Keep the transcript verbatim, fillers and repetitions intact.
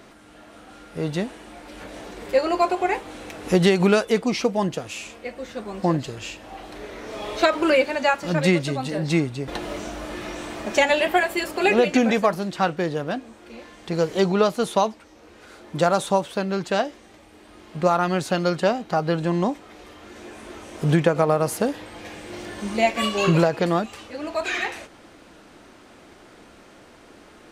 এই যে এগুলো কত করে? এই যে এগুলো একুশশো পঞ্চাশ। একুশশো পঞ্চাশ সবগুলো এখানে যা আছে সব একুশশো পঞ্চাশ। জি জি জি চ্যানেল রেফারেন্স ইউজ করলে বিশ পার্সেন্ট ছাড় পেয়ে যাবেন। ঠিক আছে, এগুলো আছে সফট, যারা সফট স্যান্ডেল চায়, একটু আরামের স্যান্ডেল চায় তাদের জন্য দুইটা কালার আছে, black and gold, black and white. এগুলো কত করে?